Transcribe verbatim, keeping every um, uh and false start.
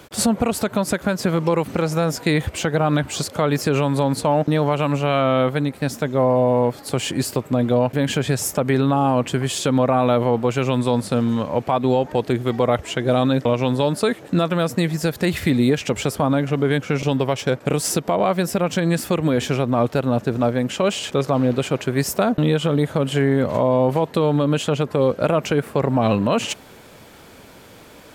To są proste konsekwencje wyborów prezydenckich przegranych przez koalicję rządzącą. Nie uważam, że wyniknie z tego coś istotnego. Większość jest stabilna. Oczywiście morale w obozie rządzącym opadło po tych wyborach przegranych dla rządzących. Natomiast nie widzę w tej chwili jeszcze przesłanek, żeby większość rządowa się rozsypała, więc raczej nie sformuje się żadna alternatywna większość. To jest dla mnie dość oczywiste. Jeżeli chodzi o wotum, myślę, że to raczej formalność.